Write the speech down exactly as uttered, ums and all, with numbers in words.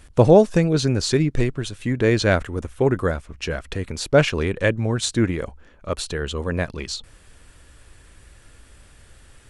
The whole thing was in the city papers a few days after with a photograph of Jeff taken specially at Ed Moore's studio, upstairs over Netley's.